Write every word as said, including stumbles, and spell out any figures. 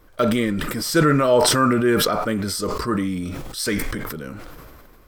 Again, considering the alternatives, I think this is a pretty safe pick for them.